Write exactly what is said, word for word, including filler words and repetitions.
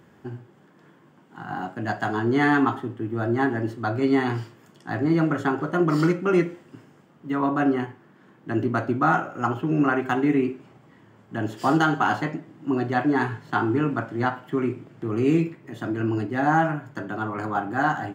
uh, kedatangannya, maksud tujuannya dan sebagainya. Akhirnya yang bersangkutan berbelit-belit jawabannya dan tiba-tiba langsung melarikan diri, dan spontan Pak Asep mengejarnya sambil berteriak culik culik sambil mengejar, terdengar oleh warga.